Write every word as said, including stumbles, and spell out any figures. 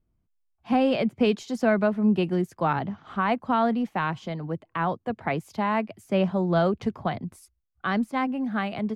Hey, it's Paige DeSorbo from Giggly Squad. High quality fashion without the price tag. Say hello to Quince. I'm snagging high-end